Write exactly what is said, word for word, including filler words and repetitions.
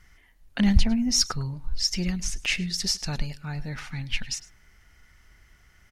On entering the school, students choose to study either French or Spanish.